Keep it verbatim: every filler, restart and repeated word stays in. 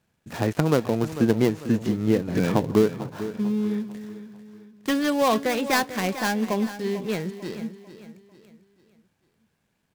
台商的公司的面试经验来讨论。嗯，就是我有跟一家台商公司面试，